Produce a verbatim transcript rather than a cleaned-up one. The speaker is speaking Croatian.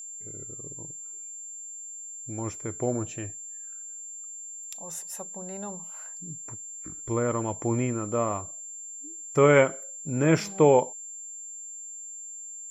možete pomoći. Osim sa puninom. Playeroma punina, da. To je nešto